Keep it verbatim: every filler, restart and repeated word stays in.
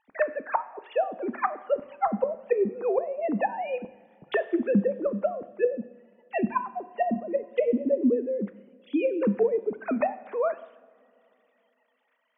Because the cold shelter house of trouble fading away and dying, just as the signal fell still, and powerful steps like a shaded and withered, he and the boys would come back to us.